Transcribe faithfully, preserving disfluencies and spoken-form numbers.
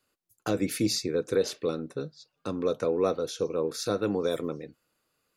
Edifici de tres plantes amb la teulada sobrealçada modernament.